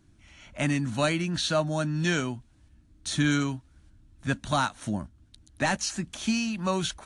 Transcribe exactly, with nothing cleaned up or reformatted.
and inviting someone new to the platform. That's the key, most